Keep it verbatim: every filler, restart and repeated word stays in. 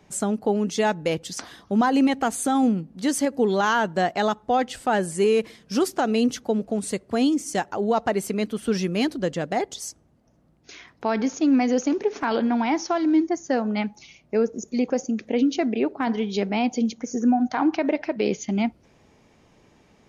com diabetes. Uma alimentação desregulada, ela pode fazer justamente como consequência o aparecimento, o surgimento da diabetes? Pode sim, mas eu sempre falo, não é só alimentação, né? Eu explico assim que para a gente abrir o quadro de diabetes, a gente precisa montar um quebra-cabeça, né?